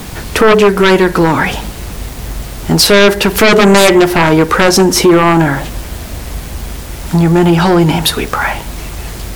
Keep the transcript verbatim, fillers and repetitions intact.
toward your greater glory, and serve to further magnify your presence here on earth. In your many holy names we pray.